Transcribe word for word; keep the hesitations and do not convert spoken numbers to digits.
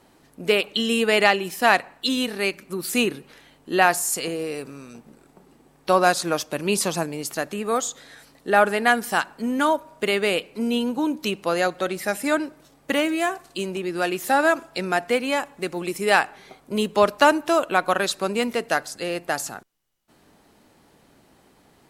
de liberalizar y reducir las, eh, todos los permisos administrativos, la ordenanza no prevé ningún tipo de autorización previa individualizada en materia de publicidad, ni, por tanto, la correspondiente tax, eh, tasa.